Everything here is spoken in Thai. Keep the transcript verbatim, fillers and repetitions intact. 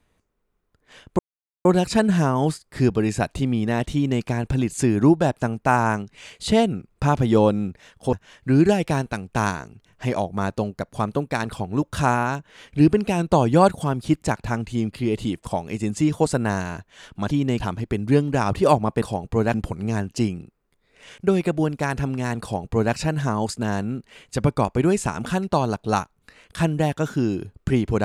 Production House คือบริษัทที่มีหน้าที่ในการผลิตสื่อรูปแบบต่างๆเช่นภาพยนตร์หรือรายการต่างๆให้ออกมาตรงกับความต้องการของลูกค้าหรือเป็นการต่อยอดความคิดจากทางทีมครีเอทีฟของเอเจนซี่โฆษณามาที่ในทำให้เป็นเรื่องราวที่ออกมาเป็นของโปรดักชั่นผลงานจริงโดยกระบวนการทำงานของ Production House นั้นจะประกอบไปด้วยสามขั้นตอนหลักๆขั้นแรกก็คือ Pre-Production